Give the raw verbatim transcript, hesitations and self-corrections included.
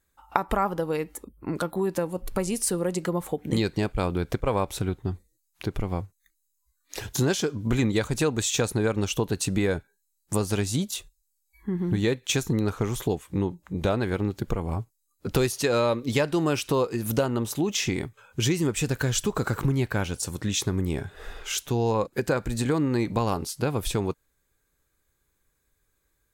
оправдывает какую-то вот позицию вроде гомофобной. Нет, не оправдывает. Ты права абсолютно. Ты права. Ты знаешь, блин, я хотел бы сейчас, наверное, что-то тебе возразить, угу. но я, честно, не нахожу слов. Ну, да, наверное, ты права. То есть, э, я думаю, что в данном случае жизнь вообще такая штука, как мне кажется, вот лично мне, что это определенный баланс, да, во всем вот.